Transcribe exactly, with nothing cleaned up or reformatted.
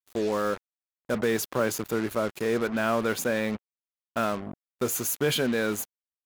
for a base price of thirty-five K, but now they're saying um, the suspicion is